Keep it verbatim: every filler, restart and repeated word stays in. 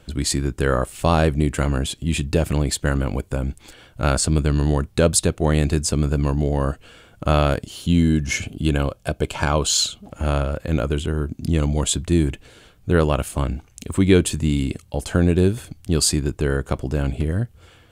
We see that there are five new drummers. You should definitely experiment with them. Uh, some of them are more dubstep oriented. Some of them are more uh, huge, you know, epic house, uh, and others are, you know, more subdued. They're a lot of fun. If we go to the alternative, you'll see that there are a couple down here.